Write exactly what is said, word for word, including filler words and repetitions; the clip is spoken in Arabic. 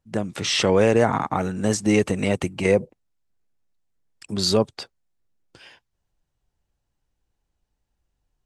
دم في الشوارع على الناس ديت ان هي تتجاب. بالظبط.